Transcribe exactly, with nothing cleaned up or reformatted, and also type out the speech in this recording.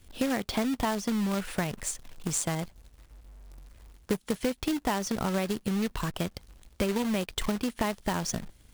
"Here are ten thousand more francs," he said. "With the fifteen thousand already in your pocket, they will make twenty-five thousand.